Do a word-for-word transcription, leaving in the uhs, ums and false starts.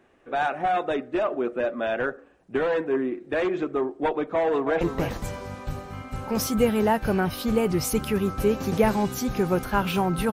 about how they dealt with that matter during the days of the what we call the resurrection. Considérez-la comme un filet de sécurité qui garantit que votre argent dure.